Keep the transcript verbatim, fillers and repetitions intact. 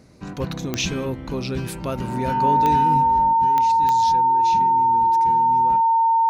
Potknął się o korzeń, wpadł w jagody. Myślisz, że mnie się minutkę miła